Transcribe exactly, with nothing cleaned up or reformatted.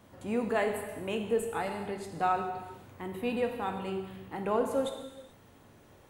You guys make this iron rich dal and feed your family, and also